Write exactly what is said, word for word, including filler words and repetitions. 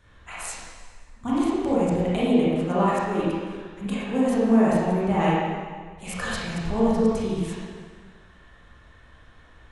My little boy has been ailing for the last week and gets worse and worse every day. He's cutting his poor little teeth.